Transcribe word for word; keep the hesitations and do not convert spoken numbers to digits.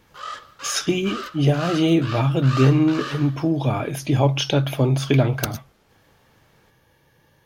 Sri Jayewardenepura ist die Hauptstadt von Sri Lanka.